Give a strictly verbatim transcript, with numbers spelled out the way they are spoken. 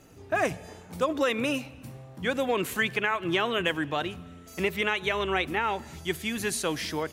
Hey, don't blame me. You're the one freaking out and yelling at everybody. And if you're not yelling right now, your fuse is so short,